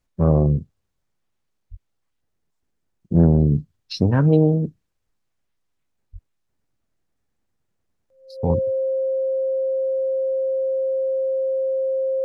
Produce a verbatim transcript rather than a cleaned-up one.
うん、うん。ちなみに、そう